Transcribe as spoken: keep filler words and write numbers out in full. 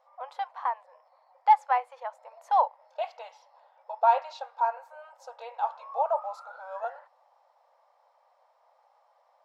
und Schimpansen. Das weiß ich aus dem Zoo. Richtig, wobei die Schimpansen, zu denen auch die Bonobos gehören,